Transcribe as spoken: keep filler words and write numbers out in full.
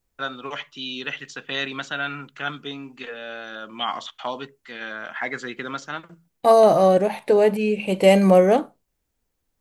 مثلا روحتي رحله سفاري مثلا كامبينج آه، مع اصحابك آه، حاجه زي كده مثلا؟ اه اه رحت وادي حيتان مرة.